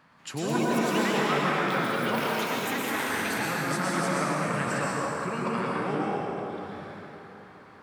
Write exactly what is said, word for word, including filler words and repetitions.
좋은